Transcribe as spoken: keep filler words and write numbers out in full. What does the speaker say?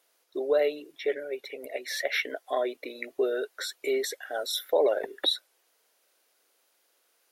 The way generating a session I D works is as follows.